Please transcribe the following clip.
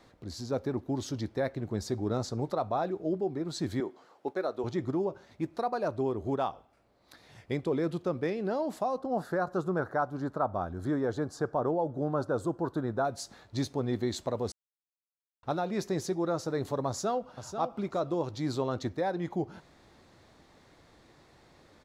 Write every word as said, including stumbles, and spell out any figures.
precisa ter o curso de técnico em segurança no trabalho ou bombeiro civil, operador de grua e trabalhador rural. Em Toledo também não faltam ofertas no mercado de trabalho, viu? E a gente separou algumas das oportunidades disponíveis para você. Analista em segurança da informação, Ação. aplicador de isolante térmico,